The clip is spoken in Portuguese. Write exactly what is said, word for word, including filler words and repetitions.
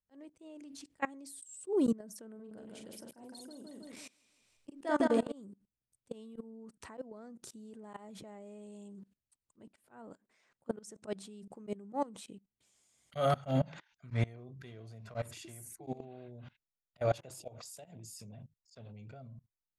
ano e tem ele de carne suína, se eu não me engano, acho que é só carne suína. E também tem o Taiwan, que lá já é, como é que fala? Quando você pode comer no monte. Aham. Meu Deus, então é tipo. Eu acho que é self-service, né? Se eu não me engano.